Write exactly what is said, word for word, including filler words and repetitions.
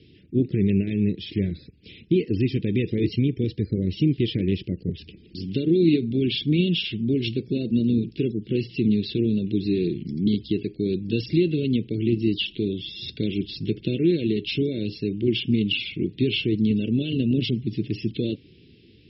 у кримінальний шлях. І зичу тобі, твоїй сім'ї, поспіху во всім, пише Олесь Шпаковський. Здоров'я більш-менш, більш докладно, ну, треба провести, мені все одно буде некое такое дослідження, поглядеть, що скажуть доктори, але відчуваюся більш-менш перші дні нормально, може бути, це ситуація.